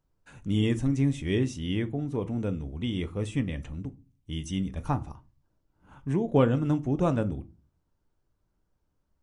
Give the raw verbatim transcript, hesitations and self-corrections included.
你曾经学习、工作中的努力和训练程度，以及你的看法。如果人们能不断的努力，